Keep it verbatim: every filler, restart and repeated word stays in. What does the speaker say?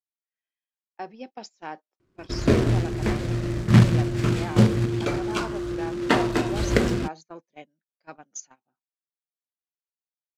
Havia passat per sota la carretera lineal i acabava d'aturar-se a dues escales del tren que avançava.